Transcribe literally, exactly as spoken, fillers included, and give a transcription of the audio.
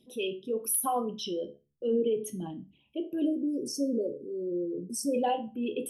erkek, yok savcı, öğretmen. Hep böyle bir şeyle, e, bir şeyler, bir